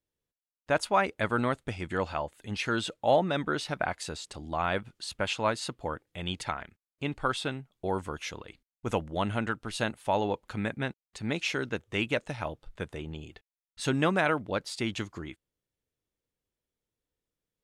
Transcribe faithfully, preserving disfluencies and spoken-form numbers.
That's why Evernorth Behavioral Health ensures all members have access to live, specialized support anytime, in person or virtually, with a one hundred percent follow-up commitment to make sure that they get the help that they need. So no matter what stage of grief,